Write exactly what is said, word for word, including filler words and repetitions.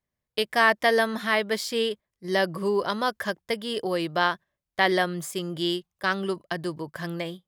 ꯑꯦꯀꯥ ꯇꯂꯝ ꯍꯥꯏꯕꯁꯤ ꯂꯘꯨ ꯑꯃꯈꯛꯇꯒꯤ ꯑꯣꯏꯕ ꯇꯥꯂꯝꯁꯤꯡꯒꯤ ꯀꯥꯡꯂꯨꯞ ꯑꯗꯨꯕꯨ ꯈꯪꯅꯩ꯫